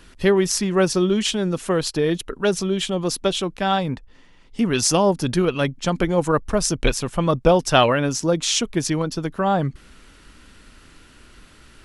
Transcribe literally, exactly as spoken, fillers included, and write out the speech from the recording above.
Here we see resolution in the first stage, but resolution of a special kind. He resolved to do it like jumping over a precipice or from a bell tower, and his legs shook as he went to the crime.